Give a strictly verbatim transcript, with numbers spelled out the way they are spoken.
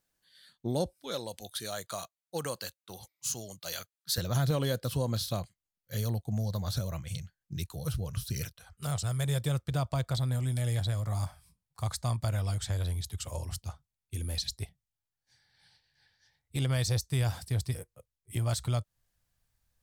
loppujen lopuksi aika odotettu suunta ja selvähän se oli, että Suomessa ei ollut kuin muutama seura, mihin Niku olisi voinut siirtyä. No jos nämä mediatiedot pitää paikkansa, niin oli neljä seuraa, kaksi Tampereella, yksi Helsingistä, yksi Oulusta ilmeisesti. Ilmeisesti ja tietysti Jyväskylä